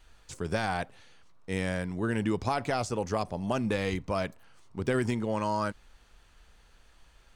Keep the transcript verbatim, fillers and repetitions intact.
for that. And we're going to do a podcast that'll drop on Monday, but with everything going on,